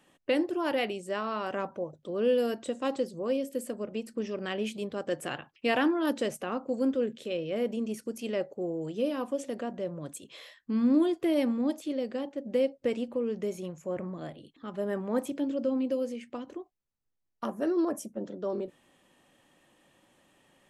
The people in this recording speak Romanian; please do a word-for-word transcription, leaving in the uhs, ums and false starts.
Pentru a realiza raportul, ce faceți voi este să vorbiți cu jurnaliști din toată țara. Iar anul acesta, cuvântul cheie din discuțiile cu ei a fost legat de emoții. Multe emoții legate de pericolul dezinformării. Avem emoții pentru două mii douăzeci și patru? Avem emoții pentru două mii